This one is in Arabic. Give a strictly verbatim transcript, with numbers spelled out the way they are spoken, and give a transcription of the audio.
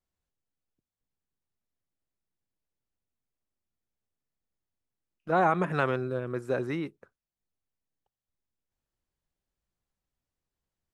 لا يا عم، احنا من من الزقازيق.